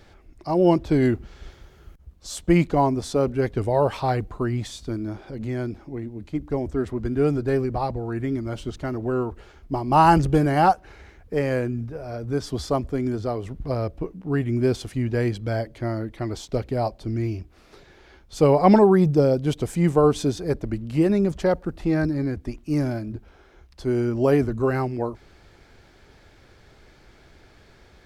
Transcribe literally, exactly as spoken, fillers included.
I want to speak on the subject of our high priest. And again, we, we keep going through this. We've been doing the daily Bible reading, and that's just kind of where my mind's been at. And uh, this was something, as I was uh, put, reading this a few days back, kind of, kind of stuck out to me. So I'm going to read the, just a few verses at the beginning of chapter ten and at the end to lay the groundwork.